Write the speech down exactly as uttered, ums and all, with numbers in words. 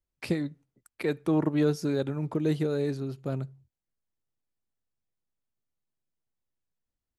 Qué, qué turbio estudiar en un colegio de esos, pana.